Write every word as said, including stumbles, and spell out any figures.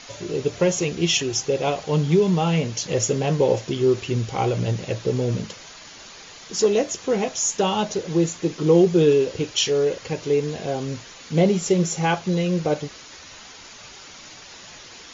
the pressing issues that are on your mind as a member of the European Parliament at the moment. So let's perhaps start with the global picture, Kathleen. Um, many things happening, but